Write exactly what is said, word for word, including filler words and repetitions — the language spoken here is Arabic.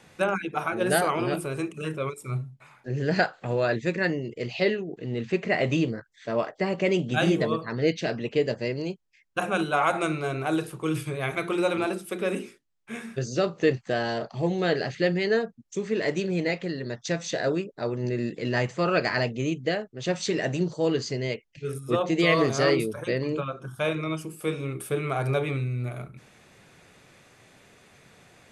ده هيبقى حاجه لسه لا معموله من لا سنتين ثلاثه مثلا. لا، هو الفكرة ان الحلو ان الفكرة قديمة، فوقتها كانت جديدة ما ايوه، اتعملتش قبل كده، فاهمني؟ ده احنا اللي قعدنا ن- نقلد في كل يعني احنا كل ده اللي بنقلد في الفكره دي. بالظبط. انت هما الافلام هنا بتشوف القديم هناك اللي ما اتشافش قوي، او ان ال- اللي هيتفرج على الجديد ده ما شافش القديم خالص هناك، ويبتدي بالظبط اه، يعمل يعني انا زيه، مستحيل كنت فاهمني؟ اتخيل ان انا اشوف فيلم فيلم اجنبي من